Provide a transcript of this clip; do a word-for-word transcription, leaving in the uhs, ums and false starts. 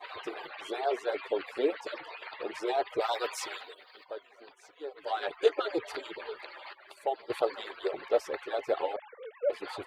hatte sehr, sehr konkrete und sehr klare Ziele. Und bei diesen Zielen war er immer getrieben vom Evangelium. Das erklärt er auch, also zu